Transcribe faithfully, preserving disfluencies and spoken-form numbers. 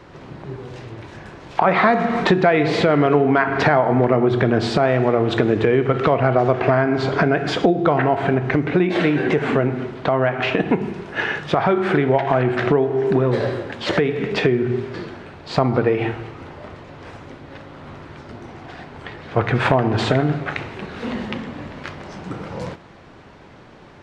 I had today's sermon all mapped out on what I was going to say and what I was going to do, but God had other plans, and it's all gone off in a completely different direction. So hopefully what I've brought will speak to somebody. If I can find the sermon.